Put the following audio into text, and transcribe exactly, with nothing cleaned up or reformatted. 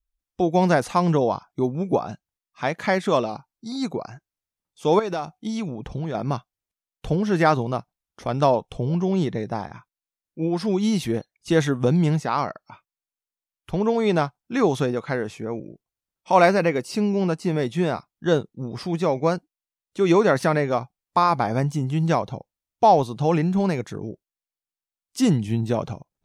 不光在沧州啊有武馆，还开设了医馆，所谓的医武同源嘛。童氏家族呢传到童忠义这一代啊，武术医学皆是闻名遐迩啊。童忠义呢六岁就开始学武，后来在这个清宫的禁卫军啊任武术教官，就有点像这个八百万禁军教头豹子头林冲那个职务。禁军教头